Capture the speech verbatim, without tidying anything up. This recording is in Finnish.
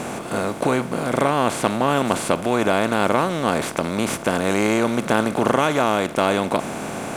kun ei raassa maailmassa voida enää rangaista mistään, eli ei ole mitään niin kuin rajaa, jonka